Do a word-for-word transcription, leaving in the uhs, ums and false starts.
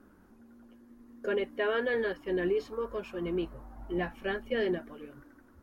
Conectaban al nacionalismo con su enemigo, la Francia de Napoleón.